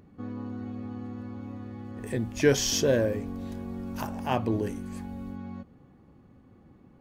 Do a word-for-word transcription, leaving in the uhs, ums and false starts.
and just say, I, I believe.